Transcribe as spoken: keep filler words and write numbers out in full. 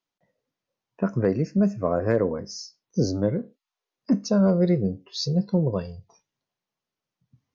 Taqbaylit ma tebɣa tarwa-s, tezmer ad taɣ abrid n tussna tumḍint.